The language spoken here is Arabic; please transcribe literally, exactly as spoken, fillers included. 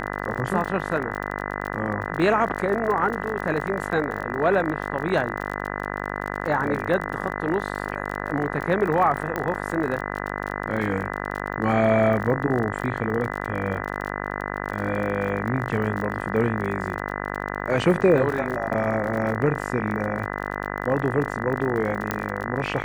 تسعتاشر سنة اه بيلعب كأنه عنده تلاتين سنة. الولد مش طبيعي يعني ايوه بجد، خط نص متكامل وهو في- وهو في السن ده. ايوه ايوه وبرضه في خلي بالك آه، آه، مين كمان برضه في الدوري الانجليزي آه، شفت الدوري بتاع الإنجليزي آه، فيرتس ال- برضه فيرتس برضه يعني مرشح